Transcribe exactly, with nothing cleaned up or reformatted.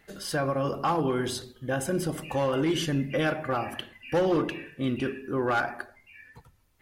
several hours, dozens of coalition aircraft poured into Iraq.